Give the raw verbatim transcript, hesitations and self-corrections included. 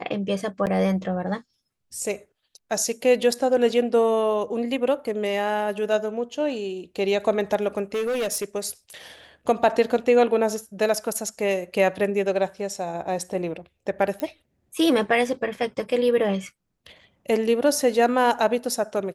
empieza por adentro, ¿verdad? Sí. Así que yo he estado leyendo un libro que me ha ayudado mucho y quería comentarlo contigo y así pues compartir contigo algunas de las cosas que, que he aprendido gracias a, a este libro. ¿Te parece? Sí, me parece perfecto. ¿Qué libro es? El libro se llama Hábitos Atómicos.